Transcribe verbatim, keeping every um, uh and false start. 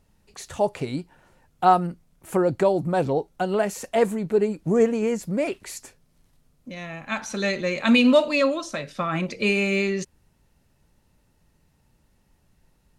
mixed hockey um, for a gold medal unless everybody really is mixed. Yeah, absolutely. I mean, what we also find is